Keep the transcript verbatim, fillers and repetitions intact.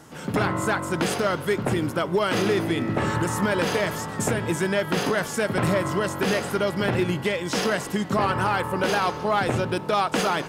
Black sacks of disturbed victims that weren't living. The smell of deaths, scent is in every breath. Severed heads resting next to those mentally getting stressed, who can't hide from the loud cries of the dark side.